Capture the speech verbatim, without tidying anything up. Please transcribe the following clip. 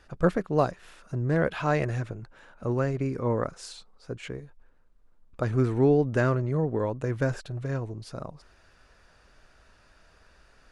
"A perfect life, and merit high in heaven, a lady o'er us," said she, "by whose rule down in your world they vest and veil themselves."